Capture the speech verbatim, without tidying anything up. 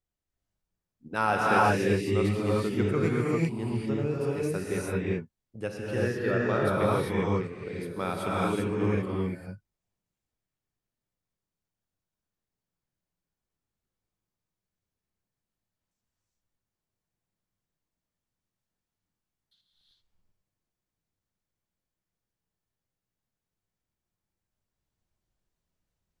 Ah, sí, sí, sí, unos quinientos. Yo creo que con quinientos dólares estás bien, estás bien. Ya si quieres llevar más, mejor, mejor. Es más, una locura económica.